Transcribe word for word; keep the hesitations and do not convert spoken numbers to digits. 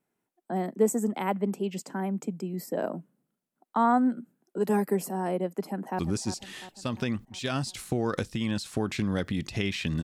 Uh, this is an advantageous time to do so. On the darker side of the tenth house. So this is something just for Athena's fortune reputation.